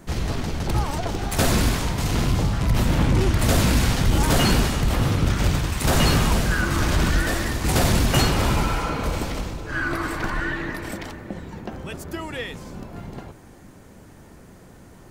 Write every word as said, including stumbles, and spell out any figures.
Let's do this!